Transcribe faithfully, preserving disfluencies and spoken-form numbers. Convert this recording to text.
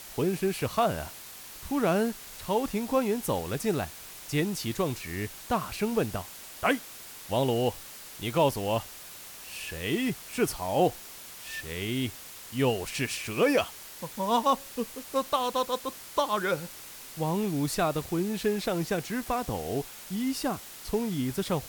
浑身是汗啊。突然，朝廷官员走了进来，捡起状纸，大声问道：“哎，王鲁，你告诉我，谁是草，谁又是蛇呀？”啊！大大大大大人！王鲁吓得浑身上下直发抖，一下从椅子上